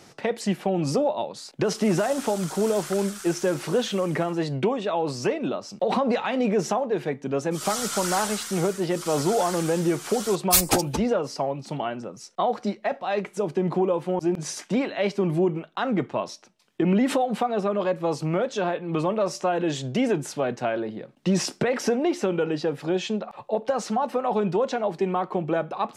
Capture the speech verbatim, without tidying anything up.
Pepsi-Phone so aus. Das Design vom Cola-Phone ist erfrischend und kann sich durchaus sehen lassen. Auch haben wir einige Soundeffekte. Das Empfangen von Nachrichten hört sich etwa so an und wenn wir Fotos machen, kommt dieser Sound zum Einsatz. Auch die App-Icons auf dem Cola-Phone sind stilecht und wurden angepasst. Im Lieferumfang ist auch noch etwas Merch erhalten, besonders stylisch diese zwei Teile hier. Die Specs sind nicht sonderlich erfrischend. Ob das Smartphone auch in Deutschland auf den Markt kommt, bleibt abzuwarten.